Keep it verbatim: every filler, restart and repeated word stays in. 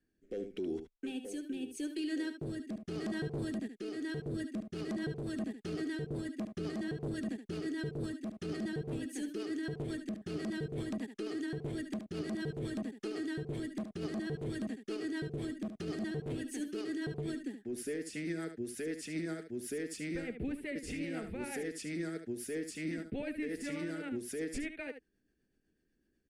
Ponto. Mete seu, mete seu filho da puta, filho da puta, filho da puta, filho da puta, filho da puta, filho da puta, filho da puta, filho da puta, mete seu filho da puta, filho da puta, filho da puta, filho da puta, filho da puta, filho da puta, filho da puta, filho da puta, mete seu filho da puta. Bucetinha, bucetinha, bucetinha, vem bucetinha, bucetinha, bucetinha, posiciona, bucetinha.